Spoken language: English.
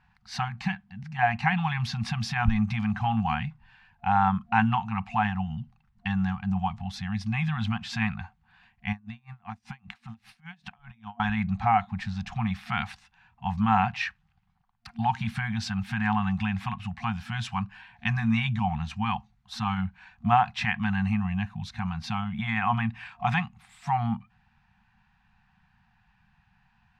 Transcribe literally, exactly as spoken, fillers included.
So uh, Kane Williamson, Tim Southey and Devon Conway um, are not going to play at all in the in the white ball series. Neither is Mitch Santner. And then I think for the first O D I at Eden Park, which is the twenty-fifth of March, Lockie Ferguson, Finn Allen and Glenn Phillips will play the first one, and then the Egon as well. So Mark Chapman and Henry Nichols come in. So yeah, I mean, I think from